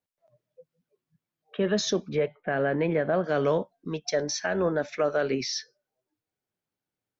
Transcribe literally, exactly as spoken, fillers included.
Queda subjecte a l'anella del galó mitjançant una flor de lis.